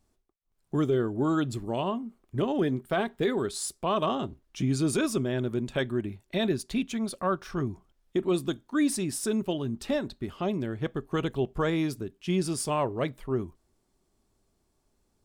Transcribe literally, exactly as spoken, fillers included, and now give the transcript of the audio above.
Were their words wrong? No, in fact, they were spot on. Jesus is a man of integrity, and his teachings are true. It was the greasy, sinful intent behind their hypocritical praise that Jesus saw right through.